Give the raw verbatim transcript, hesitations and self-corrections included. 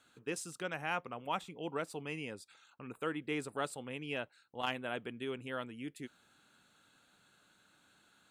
This is going to happen. I'm watching old WrestleManias on the thirty days of WrestleMania line that I've been doing here on the YouTube.